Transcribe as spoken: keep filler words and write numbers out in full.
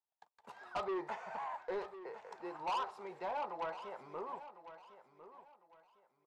I mean, it, it, it locks me down to where I can't move.